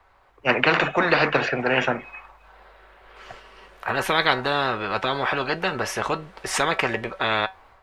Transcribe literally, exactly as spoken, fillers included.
يعني اكلت في كل حته في اسكندريه سمك. احنا السمك عندنا بيبقى طعمه حلو جدا، بس خد السمك اللي بيبقى